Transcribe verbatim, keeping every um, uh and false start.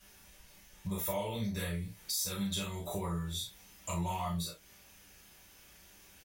The following day, seven general quarters alarms